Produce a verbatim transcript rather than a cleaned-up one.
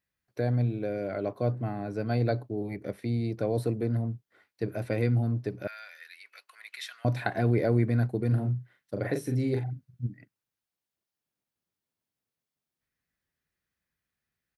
تعمل آه، علاقات مع زمايلك ويبقى في تواصل بينهم، تبقى فاهمهم، تبقى يبقى الcommunication واضحة أوي، أوي بينك وبينهم، فباحس دي